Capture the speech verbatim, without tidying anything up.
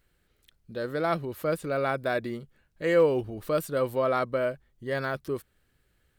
Ɖevi la ʋu fesre la da ɖi, eye wòʋu fesrevɔ la be yenato.